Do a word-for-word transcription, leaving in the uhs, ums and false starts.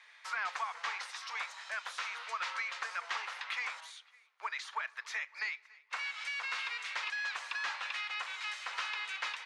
Sound vibrates the streets. M Cs wanna beef, then I play for keeps. When they sweat the technique.